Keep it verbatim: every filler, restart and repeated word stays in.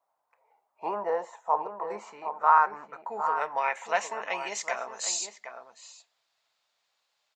Hynders fan de polysje waarden bekûgele mei flessen en jiskamers.